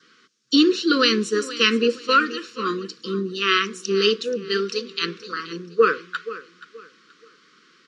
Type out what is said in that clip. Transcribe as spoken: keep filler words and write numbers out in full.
Influences can be further found in Yang's later building and planning work.